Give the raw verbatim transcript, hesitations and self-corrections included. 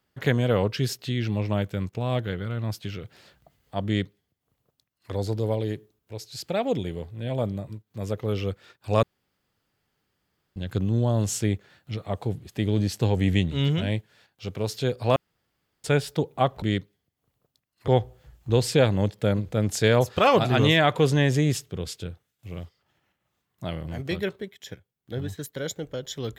akej miere očistíš možno aj ten tlak, aj verejnosti, že aby rozhodovali proste spravodlivo. Nie len na, na základe, že hľadajú nejaké nuancy, že ako tých ľudí z toho vyviniť. Mm-hmm. Hej? Že proste hľadajú cestu, ako by ako dosiahnuť ten, ten cieľ a, a nie ako z nej zísť proste. Že, neviem, no, bigger tak. Picture. Mne by sa strašne páčilo,